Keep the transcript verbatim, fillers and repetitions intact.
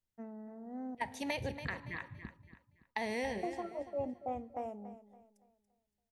อืแบบที่ไม่อึดอัดม อ่ะเออใช่ใช่เป็นเป็นเป็น